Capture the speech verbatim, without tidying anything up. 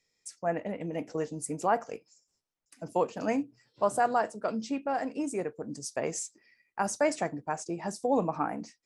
when an imminent collision seems likely. Unfortunately, while satellites have gotten cheaper and easier to put into space, our space tracking capacity has fallen behind,